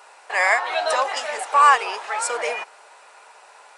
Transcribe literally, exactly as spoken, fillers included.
Don't eat his body, so they